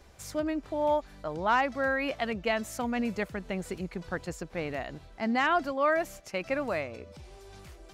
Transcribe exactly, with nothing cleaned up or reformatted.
swimming pool, the library, and again, so many different things that you can participate in. And now, Dolores, take it away.